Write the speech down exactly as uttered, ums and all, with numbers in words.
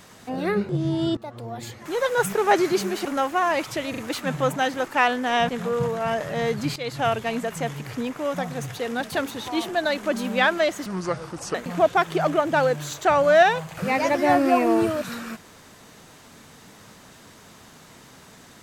Nie? I tatuaż. Niedawno sprowadziliśmy się do Nowa i chcielibyśmy poznać lokalne. Była e, dzisiejsza organizacja pikniku, także z przyjemnością przyszliśmy, no i podziwiamy. Jesteśmy zachwyceni. Chłopaki oglądały pszczoły. Jak, Jak robią miód.